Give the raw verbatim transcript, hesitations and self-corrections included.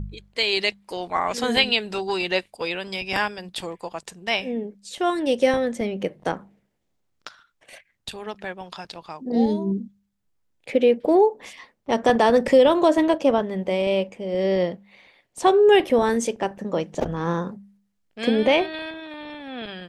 이때 이랬고, 막 음, 선생님 누구 이랬고, 이런 얘기 하면 좋을 것 같은데, 음, 추억 얘기하면 재밌겠다. 졸업 앨범 가져가고, 음, 그리고 약간 나는 그런 거 생각해 봤는데, 그 선물 교환식 같은 거 있잖아. 근데 음,